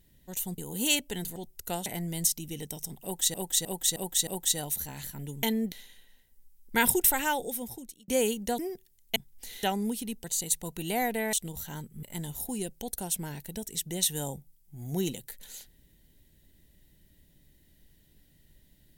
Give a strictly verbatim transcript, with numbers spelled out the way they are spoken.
wordt van heel hip en het wordt podcast en mensen die willen dat dan ook, ze, ook, ze, ook, ze, ook, ze, ook zelf graag gaan doen. En, maar een goed verhaal of een goed idee, dan, dan moet je die part steeds populairder nog gaan en een goede podcast maken. Dat is best wel moeilijk.